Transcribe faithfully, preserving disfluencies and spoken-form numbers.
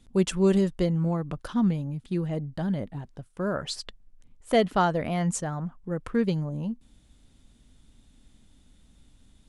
which would have been more becoming if you had done it at the first," said Father Anselm reprovingly.